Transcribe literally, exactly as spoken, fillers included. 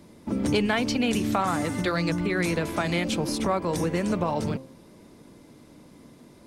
In nineteen eighty-five, during a period of financial struggle within the Baldwin